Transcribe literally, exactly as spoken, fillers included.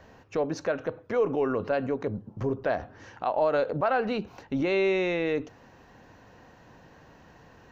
चौबीस कैरेट का pure gold होता है जो कि भुरता है। और बहरहाल जी ये